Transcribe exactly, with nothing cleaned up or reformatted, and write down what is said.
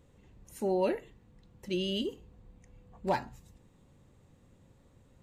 four, three, one.